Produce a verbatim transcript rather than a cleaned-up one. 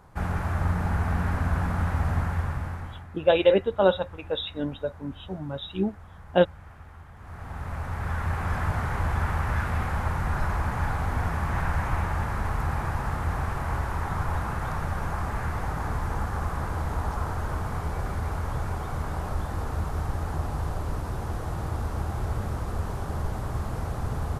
I gairebé totes les aplicacions de consum massiu es